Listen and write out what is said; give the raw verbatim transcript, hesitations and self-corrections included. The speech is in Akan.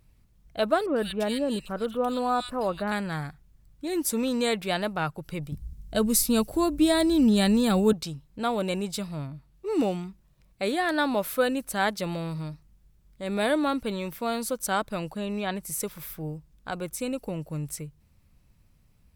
Ɛba no aduane a nipa dodoɔ no apɛ wɔ Ghana. Yɛntumi nyɛ aduane baako pɛ bi. Abusuakuo biara ne nnuane a wodi na wɔn ani gye ho. Mmom, ɛyɛ a na mmɔfra ni taa gye mo ho. Mmarima mpanyimfo nso taa pɛ nkwan nnuane te sɛ fufuo, abatie ne konkonte.